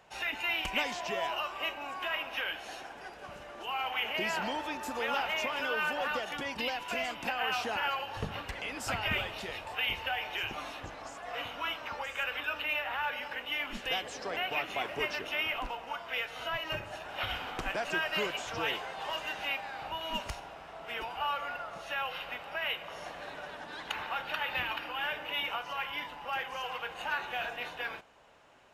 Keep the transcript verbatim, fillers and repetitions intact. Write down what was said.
Nice jab. Of hidden dangers. While we He's moving to the left, trying to avoid that big left-hand power shot. Inside leg kick. These dangers. This week, we're going to be looking at how you can use the that straight block by Butcher. Energy of a would-be assailant. That's a good straight. Positive force for your own self-defense. Okay, now, Aoki, I'd like you to play the role of attacker in this demonstration.